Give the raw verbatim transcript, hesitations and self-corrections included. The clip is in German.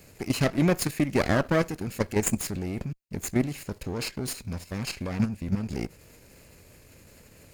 Ich habe immer zu viel gearbeitet und vergessen zu leben. Jetzt will ich vor Torschluss noch rasch lernen, wie man lebt.